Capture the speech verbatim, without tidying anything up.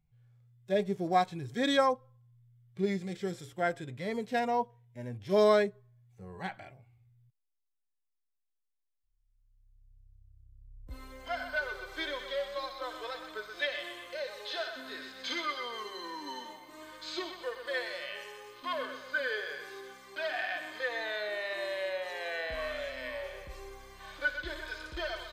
Thank you for watching this video. Please make sure to subscribe to the gaming channel and enjoy the rap battle. Rap Battle of Video Games All-Stars would like to present Injustice two, Superman versus Batman. Let's get this battle